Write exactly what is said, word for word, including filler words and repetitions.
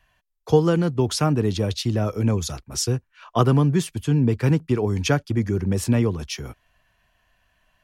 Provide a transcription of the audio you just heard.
Kollarını doksan derece açıyla öne uzatması, adamın büsbütün mekanik bir oyuncak gibi görünmesine yol açıyor.